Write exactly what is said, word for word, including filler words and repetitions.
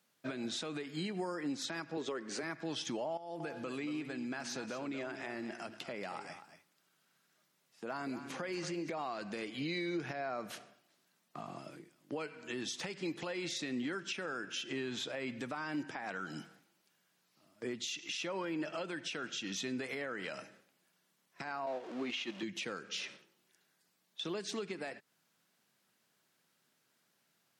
So that ye were in samples or examples to all that believe in Macedonia and Achaia. That I'm praising God that you have, uh, what is taking place in your church is a divine pattern. It's showing other churches in the area how we should do church. So let's look at that.